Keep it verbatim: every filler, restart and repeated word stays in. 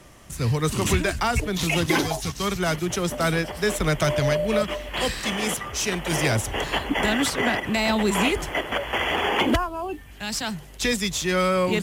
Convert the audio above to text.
Horoscopul de azi pentru zodia Vărsător le aduce o stare de sănătate mai bună, optimism și entuziasm. Dar nu știu, ne-ai auzit? Da, mă aud. Așa. Ce zici? Uh,